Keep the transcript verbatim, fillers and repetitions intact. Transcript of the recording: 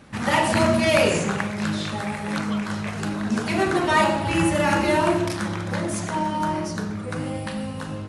That's okay. Give him the mic, please, Arabia.